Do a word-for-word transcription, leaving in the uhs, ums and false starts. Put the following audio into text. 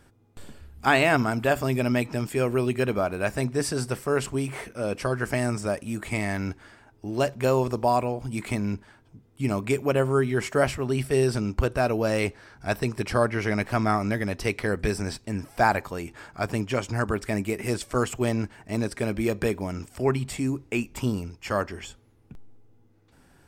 I am. I'm definitely going to make them feel really good about it. I think this is the first week, uh, Charger fans, that you can let go of the bottle. You can, you know, get whatever your stress relief is and put that away. I think the Chargers are going to come out and they're going to take care of business emphatically. I think Justin Herbert's going to get his first win, and it's going to be a big one. forty-two eighteen Chargers.